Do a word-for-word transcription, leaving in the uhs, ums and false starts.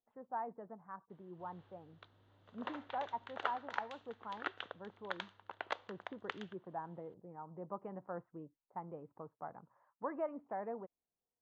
exercise doesn't have to be one thing. You can start exercising. I work with clients virtually, so it's super easy for them. They, you know, they book in the first week, ten days postpartum. We're getting started with